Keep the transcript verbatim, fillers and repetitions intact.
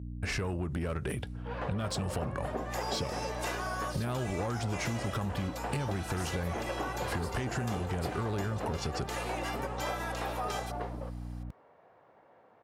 a show would be out of date. And that's no fun at all. So, now Large of the Truth will come to you every Thursday. If you're a patron, you'll get it earlier. Of course, that's it.